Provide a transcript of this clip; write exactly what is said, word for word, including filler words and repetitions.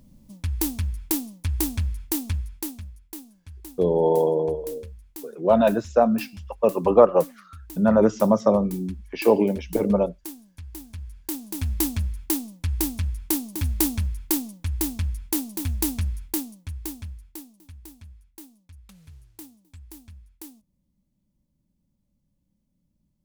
و- وانا لسه مش مستقر، بجرب ان انا لسه مثلا في شغل مش بيرمننت.